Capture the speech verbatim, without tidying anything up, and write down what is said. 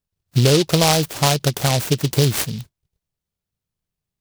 Localized hypercalcification.